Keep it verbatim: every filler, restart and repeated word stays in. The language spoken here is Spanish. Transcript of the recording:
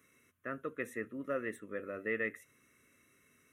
tanto que se duda de su verdadera existencia.